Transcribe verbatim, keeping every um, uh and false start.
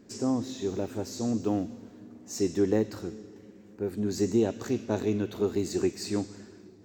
sur la façon dont ces deux lettres peuvent nous aider à préparer notre résurrection